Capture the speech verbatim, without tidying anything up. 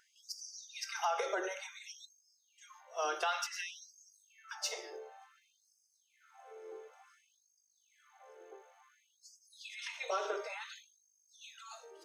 इसके आगे बढ़ने के भी जो चांसेस हैं अच्छे हैं। बात करते हैं